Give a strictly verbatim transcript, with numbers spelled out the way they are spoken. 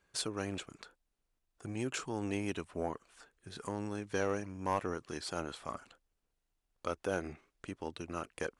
this arrangement, the mutual need of warmth is only very moderately satisfied, but then people do not get